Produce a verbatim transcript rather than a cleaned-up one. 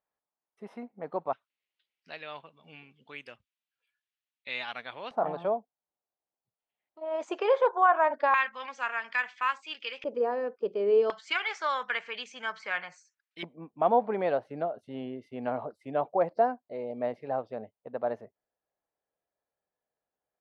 Sí, sí, me copa. Dale, vamos un jueguito. Eh, ¿Arrancás vos? ¿Arranco yo? Eh, si querés yo puedo arrancar, podemos arrancar fácil. ¿Querés que te haga, que te dé opciones o preferís sin opciones? Y vamos primero, si no, si, si nos, si nos cuesta, eh, me decís las opciones. ¿Qué te parece?